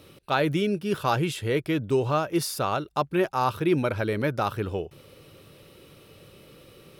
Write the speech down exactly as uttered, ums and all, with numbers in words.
قائدین کی خواہش ہے کہ دوحہ اس سال اپنے آخری مرحلے میں داخل ہو۔